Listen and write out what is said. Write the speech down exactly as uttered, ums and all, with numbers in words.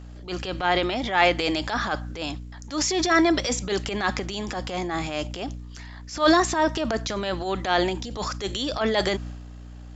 Bill के बारे में राय देने का हक दें। दूसरी जानिब इस बिल के नाक़दीन का कहना है कि सोलह साल के बच्चों में वोट डालने की पुख्तगी और लगन